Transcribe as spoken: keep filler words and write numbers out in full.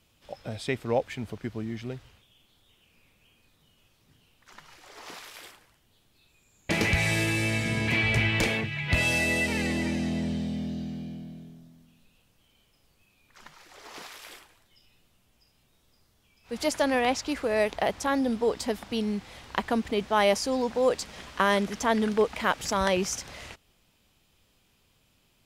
a safer option for people usually. We've just done a rescue where a tandem boat have been accompanied by a solo boat and the tandem boat capsized.